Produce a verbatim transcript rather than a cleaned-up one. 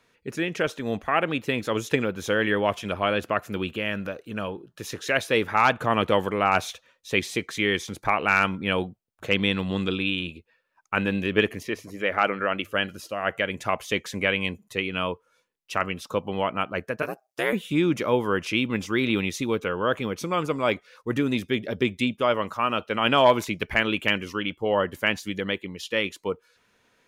It's an interesting one. Part of me thinks, I was just thinking about this earlier, watching the highlights back from the weekend, that, you know, the success they've had, Connacht, over the last, say, six years since Pat Lam, you know, came in and won the league, and then the bit of consistency they had under Andy Friend at the start, getting top six and getting into, you know, Champions Cup and whatnot, like that, that, that they're huge overachievements, really, when you see what they're working with. Sometimes I'm like, we're doing these big, a big deep dive on Connacht, and I know obviously the penalty count is really poor. Defensively, they're making mistakes, but